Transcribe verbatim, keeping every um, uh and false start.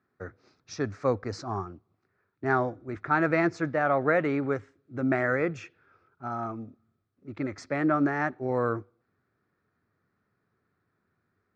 should focus on. Now, we've kind of answered that already with the marriage. Um, you can expand on that or